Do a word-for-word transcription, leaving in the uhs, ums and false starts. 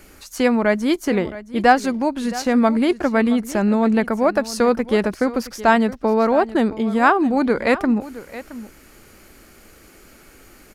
в тему родителей, тему родителей и даже глубже, и даже чем могли глубже, провалиться, чем могли но для кого-то все-таки этот выпуск станет поворотным, и я буду этому...